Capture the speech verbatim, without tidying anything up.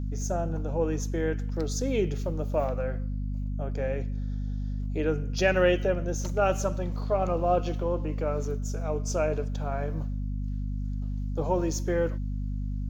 the Son and the Holy Spirit proceed from the Father. Okay? He doesn't generate them, and this is not something chronological because it's outside of time. The Holy Spirit